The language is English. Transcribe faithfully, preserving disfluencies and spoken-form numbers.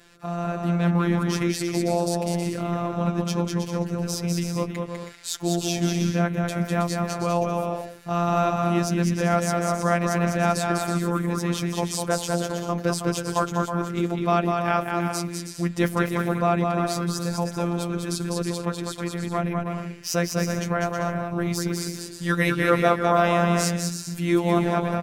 Uh, the memory of Chase Kowalski, uh, one of the children killed in the Sandy Hook school shooting back in two thousand twelve. Uh, he is an ambassador, Brian is an ambassador for the organization called Special Compass, which partners with able-bodied athletes with different able-bodied persons to help those with disabilities participate in running, cycling, triathlon, races. You're going to hear about Brian's view on how